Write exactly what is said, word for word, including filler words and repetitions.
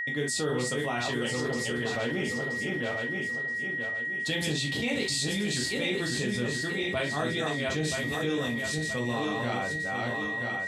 good service the flashy was by me. James says you can't excuse your favoritism by arguing just fulfilling the law of God.